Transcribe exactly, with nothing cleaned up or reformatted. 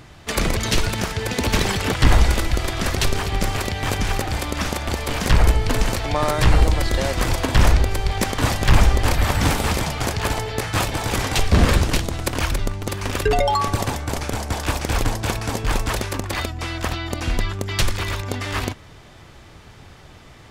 Come on, he's almost dead.